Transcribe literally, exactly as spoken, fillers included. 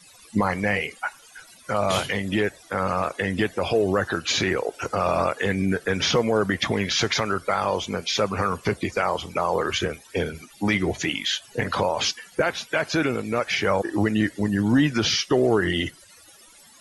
my name uh, and get uh, and get the whole record sealed uh, in in somewhere between six hundred thousand and seven hundred fifty thousand dollars in in legal fees and costs. That's that's it in a nutshell. When you when you read the story